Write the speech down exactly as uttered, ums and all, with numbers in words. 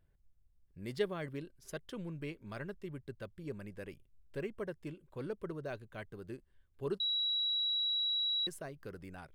நிஜ வாழ்வில் சற்று முன்பே மரணத்தை விட்டு தப்பிய மனிதரை திரைப்படத்தில் கொல்லப்படுவதாகக் காட்டுவது பொருத்தமில்லை என்று தேசாய் கருதினார்.